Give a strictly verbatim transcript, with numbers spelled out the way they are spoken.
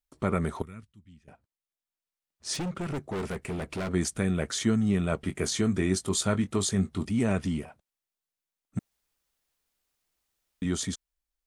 para mejorar tu vida. Siempre recuerda que la clave está en la acción y en la aplicación de estos hábitos en tu día a día.